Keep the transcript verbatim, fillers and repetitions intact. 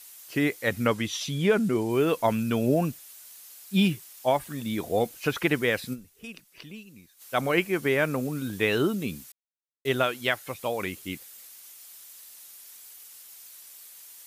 til, at når vi siger noget om nogen i offentlige rum, så skal det være sådan helt klinisk. Der må ikke være nogen ladning. Eller jeg forstår det ikke helt.